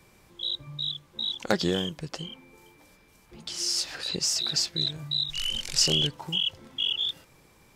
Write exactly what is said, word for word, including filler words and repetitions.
Ok, il est pété. Mais qu'est-ce que c'est quoi ce bruit là? Personne de coup.